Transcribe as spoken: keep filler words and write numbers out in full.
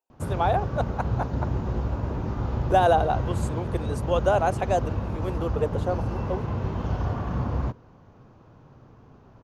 معايا لا لا لا بص ممكن الاسبوع ده انا عايز حاجه اليومين دول بجد عشان مخنوق قوي